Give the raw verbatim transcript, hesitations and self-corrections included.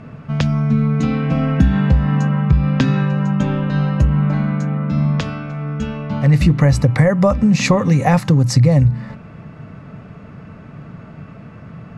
And if you press the pair button shortly afterwards again,